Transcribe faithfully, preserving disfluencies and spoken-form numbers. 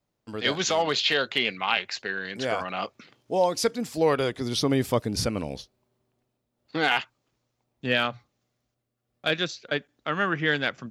It was game. always Cherokee in my experience yeah. growing up. Well, except in Florida, because there's so many fucking Seminoles. Yeah. Yeah. I just, I, I remember hearing that from